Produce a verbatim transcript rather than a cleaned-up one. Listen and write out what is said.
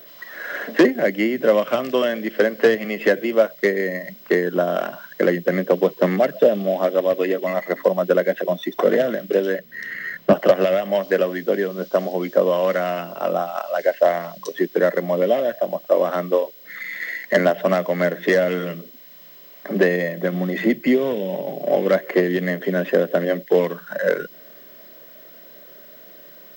Sí, aquí trabajando en diferentes iniciativas que, que, la, que el Ayuntamiento ha puesto en marcha. Hemos acabado ya con las reformas de la Casa Consistorial. En breve nos trasladamos del auditorio donde estamos ubicados ahora a la, a la Casa Consistorial remodelada. Estamos trabajando en la zona comercial de, del municipio, obras que vienen financiadas también por el